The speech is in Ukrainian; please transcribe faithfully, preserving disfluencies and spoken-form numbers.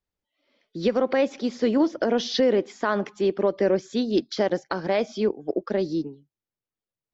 Європейський Союз розширить санкції проти Росії через агресію в Україні.